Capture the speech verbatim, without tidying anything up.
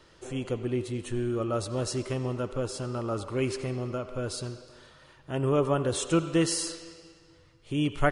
ability to, Allah's mercy came on that person, Allah's grace came on that person. And whoever understood this, he practiced